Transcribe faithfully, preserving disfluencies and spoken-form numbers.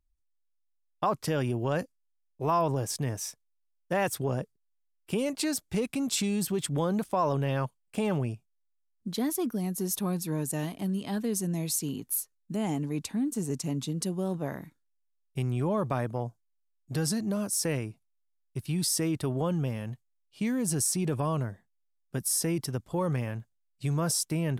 I'll tell you what. Lawlessness. That's what. Can't just pick and choose which one to follow now, can we? Jesse glances towards Rosa and the others in their seats, then returns his attention to Wilbur. In your Bible, does it not say, if you say to one man, here is a seat of honor, but say to the poor man, you must stand